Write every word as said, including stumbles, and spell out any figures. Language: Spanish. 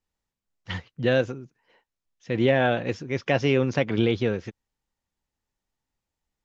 Ya es- sería, es, es casi un sacrilegio decir.